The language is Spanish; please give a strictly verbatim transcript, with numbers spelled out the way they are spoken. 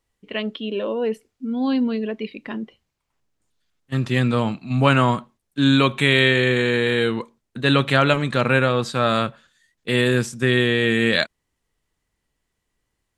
tranquilo, es muy, muy gratificante. Entiendo. Bueno, lo que de lo que habla mi carrera, o sea, es de